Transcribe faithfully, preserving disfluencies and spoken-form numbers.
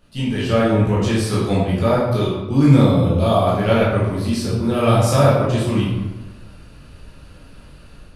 Timp deja e un proces complicat până la aderarea propriu-zisă, până la lansarea procesului